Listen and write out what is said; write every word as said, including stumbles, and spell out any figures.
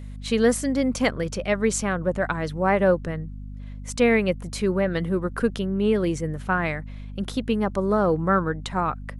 She listened intently to every sound with her eyes wide open, staring at the two women who were cooking mealies in the fire and keeping up a low, murmured talk.